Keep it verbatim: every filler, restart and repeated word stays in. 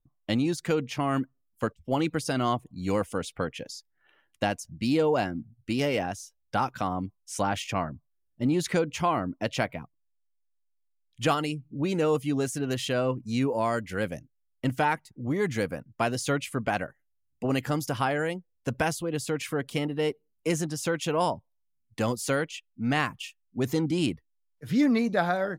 and use code CHARM for twenty percent off your first purchase. That's B-O-M-B-A-S dot com slash charm and use code CHARM at checkout. Johnny, we know if you listen to the show, you are driven. In fact, we're driven by the search for better. But when it comes to hiring, the best way to search for a candidate isn't to search at all. Don't search, match with Indeed. If you need to hire,